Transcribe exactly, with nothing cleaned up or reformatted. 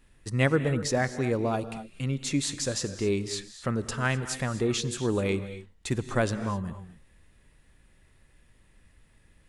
has never been exactly alike any two successive days from the time its foundations were laid to the present moment.